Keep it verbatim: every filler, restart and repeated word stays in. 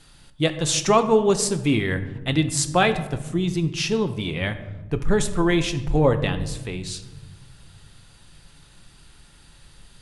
Yet the struggle was severe, and in spite of the freezing chill of the air, the perspiration poured down his face.